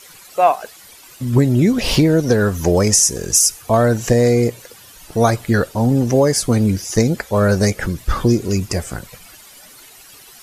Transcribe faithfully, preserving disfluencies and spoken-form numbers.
God. When you hear their voices, are they like your own voice when you think, or are they completely different?